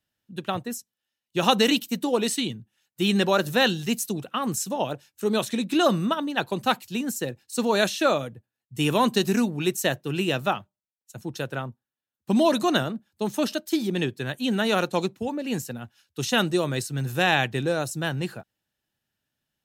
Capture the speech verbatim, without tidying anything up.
Duplantis. Jag hade riktigt dålig syn. Det innebar ett väldigt stort ansvar, för om jag skulle glömma mina kontaktlinser så var jag körd. Det var inte ett roligt sätt att leva. Sen fortsätter han. På morgonen, de första tio minuterna innan jag hade tagit på mig linserna, då kände jag mig som en värdelös människa.